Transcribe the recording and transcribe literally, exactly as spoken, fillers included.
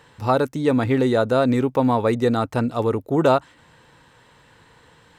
ಭಾರತೀಯ ಮಹಿಳೆಯಾದ ನಿರುಪಮಾ ವೈದ್ಯನಾಥನ್ ಅವರು ಕೂಡ